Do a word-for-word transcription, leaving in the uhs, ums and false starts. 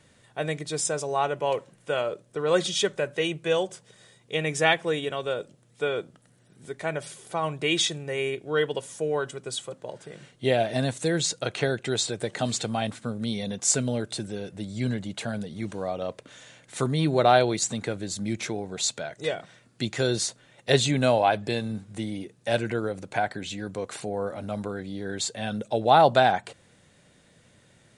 I think it just says a lot about the the relationship that they built and exactly, you know, the the the kind of foundation they were able to forge with this football team. Yeah, and if there's a characteristic that comes to mind for me, and it's similar to the, the unity term that you brought up, for me what I always think of is mutual respect. Yeah. Because, as you know, I've been the editor of the Packers Yearbook for a number of years, and a while back